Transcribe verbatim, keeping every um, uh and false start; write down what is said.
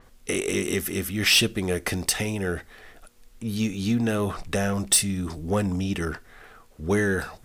if if you're shipping a container, you you know down to one meter where